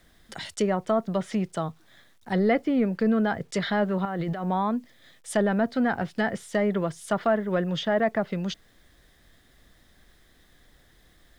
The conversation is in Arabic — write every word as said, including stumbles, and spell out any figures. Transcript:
احتياطات بسيطة التي يمكننا اتخاذها لضمان سلامتنا أثناء السير والسفر والمشاركة في مجتمع